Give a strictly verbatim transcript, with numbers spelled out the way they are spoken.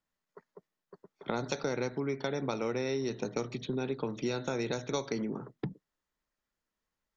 Frantziako Errepublikaren baloreei eta etorkizunari konfiantza adierazteko keinua.